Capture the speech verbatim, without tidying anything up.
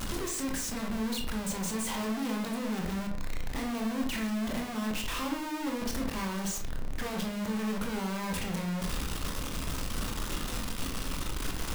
The six fabulous princesses held the end of the ribbon, and then returned and marched haughtily away to the palace, dragging the little girl after them.